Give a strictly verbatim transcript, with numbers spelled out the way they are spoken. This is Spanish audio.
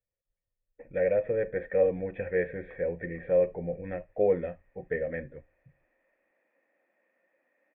La grasa de pescado muchas veces se ha utilizado como una cola o pegamento.